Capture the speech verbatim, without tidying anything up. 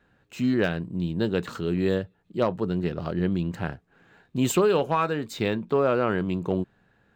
居然你那个合约要不能给人民看，你所有花的钱都要让人民公